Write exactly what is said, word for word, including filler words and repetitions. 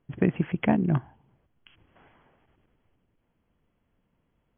Especificar no.